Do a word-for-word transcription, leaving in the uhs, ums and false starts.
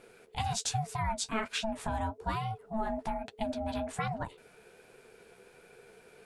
It is two-thirds action photo play, one-third intermittent friendly.